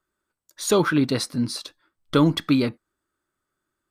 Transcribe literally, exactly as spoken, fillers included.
Socially distanced. Don't be a